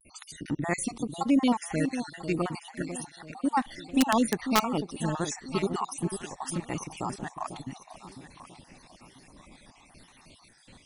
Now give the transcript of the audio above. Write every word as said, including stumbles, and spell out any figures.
sedamdeset godine se dogodila mi najzad Harald Nors hiljadu osamsto osamdeset osme. godine.